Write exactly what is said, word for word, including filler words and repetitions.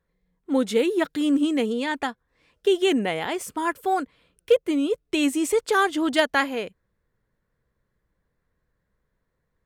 مجھے یقین ہی نہیں آتا کہ یہ نیا اسمارٹ فون کتنی تیزی سے چارج ہو جاتا ہے!